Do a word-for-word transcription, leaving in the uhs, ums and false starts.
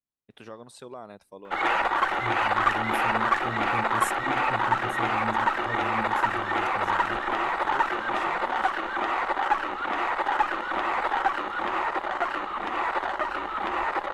E tu joga no celular, né? Tu falou. Né?